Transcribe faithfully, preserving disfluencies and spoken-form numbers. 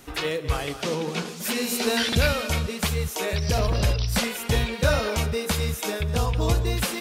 Let my phone. System down, the system down. System down, the system down. Put the